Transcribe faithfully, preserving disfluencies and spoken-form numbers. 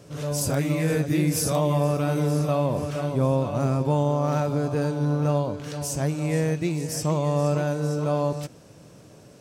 سيدي صار الله يا أبا عبد الله، سيدي صار الله.